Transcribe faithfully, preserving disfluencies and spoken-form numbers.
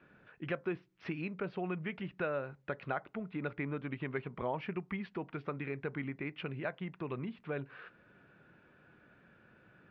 Ich glaube, da ist zehn Personen wirklich der, der Knackpunkt, je nachdem natürlich, in welcher Branche du bist, ob das dann die Rentabilität schon hergibt oder nicht, weil